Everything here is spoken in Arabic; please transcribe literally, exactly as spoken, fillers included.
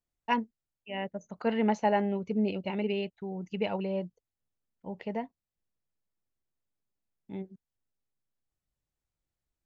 أنتِ تستقري مثلًا وتبني وتعملي بيت وتجيبي أولاد وكده؟ إمم.